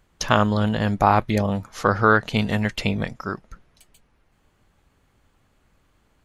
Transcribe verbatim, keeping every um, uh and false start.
Tomlin and Bob Young for Hurricane Entertainment Group.